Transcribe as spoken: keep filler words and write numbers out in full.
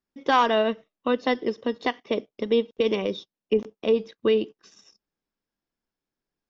Daughter project is projected to be finished in eight weeks.